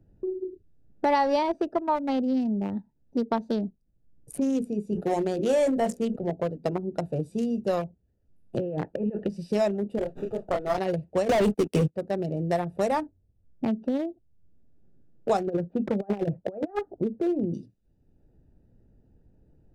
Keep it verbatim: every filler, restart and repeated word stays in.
Pero había así como merienda, tipo así. Sí, sí, sí, como merienda, sí, como cuando tomas un cafecito. Eh, es lo que se llevan mucho los chicos cuando van a la escuela, ¿viste? Que les toca merendar afuera. ¿Aquí? Cuando los chicos van a la escuela, ¿viste? Y